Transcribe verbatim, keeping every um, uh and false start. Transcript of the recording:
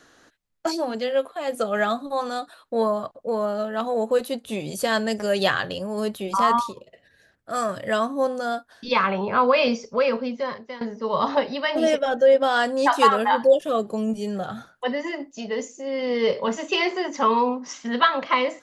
我就是快走，然后呢，我我然后我会去举一下那个哑铃，我会举一下铁，嗯，然后呢，哑铃啊，我也是，我也会这样这样子做。一般女生对吧对吧？你举的是多少公斤的？我这是举的是，我是先是从十磅开始。